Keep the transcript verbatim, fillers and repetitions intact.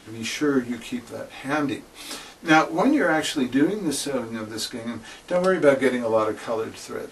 Be sure you keep that handy. Now, when you're actually doing the sewing of this gingham, don't worry about getting a lot of colored thread.